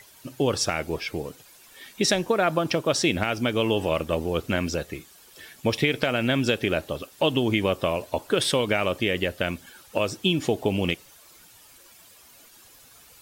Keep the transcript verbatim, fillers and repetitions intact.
Országos volt. Hiszen korábban csak a színház meg a lovarda volt nemzeti. Most hirtelen nemzeti lett az adóhivatal, a közszolgálati egyetem, az infokommunikáció.